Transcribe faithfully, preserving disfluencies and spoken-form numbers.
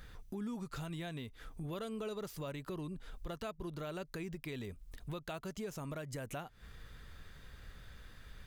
उलुघ खान याने वरंगळवर स्वारी करून प्रतापरुद्राला कैद केले व काकतीय साम्राज्याचा